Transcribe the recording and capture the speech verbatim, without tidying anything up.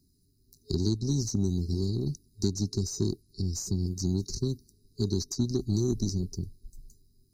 L'église du mémorial, dédicacée à saint Dimitri, est de style néo-byzantin.